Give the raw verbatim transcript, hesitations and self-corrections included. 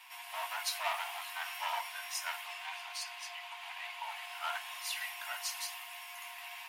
Albert's father was involved in several businesses, including owning Hardwell streetcar system.